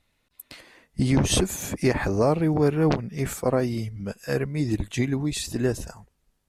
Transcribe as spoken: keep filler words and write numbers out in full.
Yusef iḥdeṛ i warraw n Ifṛayim armi d lǧil wis tlata.